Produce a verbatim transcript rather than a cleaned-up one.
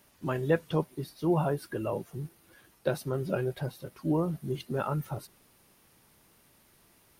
Mein Laptop ist so heiß gelaufen, dass man seine Tastatur nicht mehr anfassen.